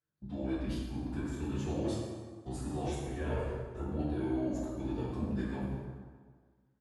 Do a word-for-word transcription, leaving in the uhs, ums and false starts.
Ну, это ж тут как все началось. Он сказал, что я работаю в какой-то там крупной компании.